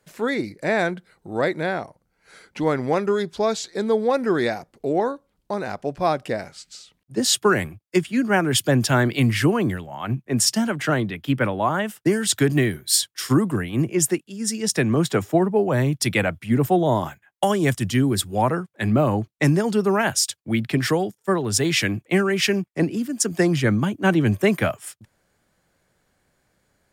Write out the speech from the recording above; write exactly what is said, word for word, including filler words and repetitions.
free and right now. Join Wondery Plus in the Wondery app or on Apple Podcasts. This spring, if you'd rather spend time enjoying your lawn instead of trying to keep it alive, there's good news. TruGreen is the easiest and most affordable way to get a beautiful lawn. All you have to do is water and mow, and they'll do the rest. Weed control, fertilization, aeration, and even some things you might not even think of.